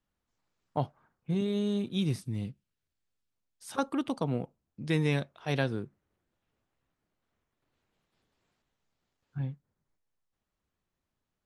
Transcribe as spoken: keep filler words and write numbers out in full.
あ、へえ、いいですね。サークルとかも全然入らず。はい。